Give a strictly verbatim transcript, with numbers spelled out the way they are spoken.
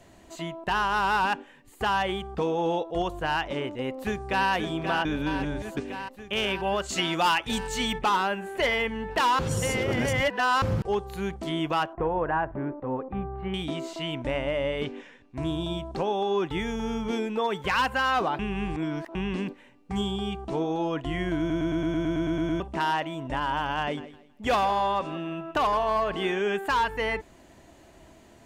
したサイトを押さえで使います。エゴシは一番選択だ。お次はドラフトいちい指名、二刀流の矢沢、うんうん、二刀流足りない、四刀流させ